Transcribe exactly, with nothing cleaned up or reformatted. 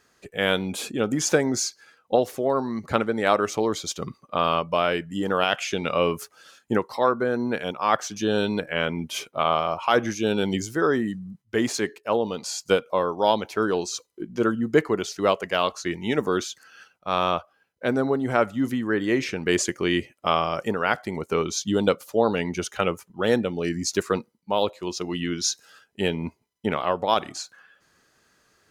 And, you know, these things all form kind of in the outer solar system uh, by the interaction of, you know, carbon and oxygen and uh, hydrogen and these very basic elements that are raw materials that are ubiquitous throughout the galaxy and the universe. Uh, and then when you have U V radiation basically uh, interacting with those, you end up forming just kind of randomly these different molecules that we use in, you know, our bodies.